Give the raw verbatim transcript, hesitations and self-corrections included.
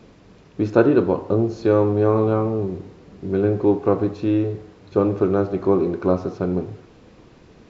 we studied about Ng Ser Miang Milenko Prvacki John Fearns Nicoll in the class assignment